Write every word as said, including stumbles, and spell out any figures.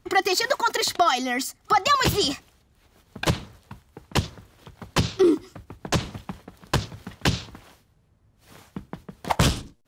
Protegido contra spoilers. Podemos ir.